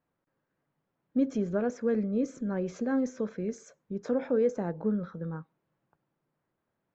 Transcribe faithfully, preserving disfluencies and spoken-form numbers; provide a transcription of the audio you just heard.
Mi tt-yeẓra s wallen-is neɣ yesla i ṣṣut-is, yettṛuḥu-as ɛeggun n lxedma.